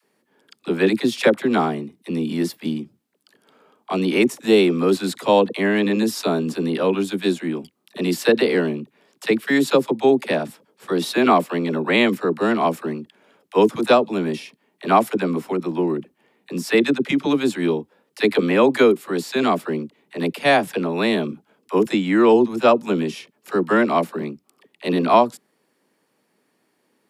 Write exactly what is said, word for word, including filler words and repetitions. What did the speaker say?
Leviticus chapter nine in the E S V. On the eighth day Moses called Aaron and his sons and the elders of Israel, and he said to Aaron, "Take for yourself a bull calf for a sin offering and a ram for a burnt offering, both without blemish, and offer them before the Lord. And say to the people of Israel, take a male goat for a sin offering, and a calf and a lamb, both a year old without blemish, for a burnt offering, and an ox